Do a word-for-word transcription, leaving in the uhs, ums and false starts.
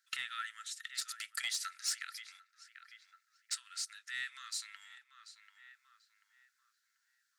系がありまして、ちょっとびっくりしたんですけれども、そうですね。で、まあその、